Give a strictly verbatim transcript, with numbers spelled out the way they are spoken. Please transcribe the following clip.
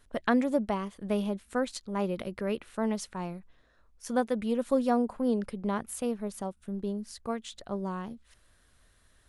But under the bath they had first lighted a great furnace fire, so that the beautiful young queen could not save herself from being scorched alive.